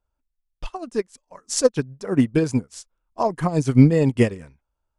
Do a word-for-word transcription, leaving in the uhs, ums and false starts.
Politics are such a dirty business. All kinds of men get in.